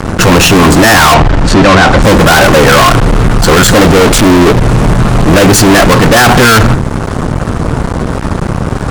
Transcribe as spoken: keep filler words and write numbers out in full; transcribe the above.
virtual machines now, so you don't have to think about it later on. So we're just going to go to legacy network adapter,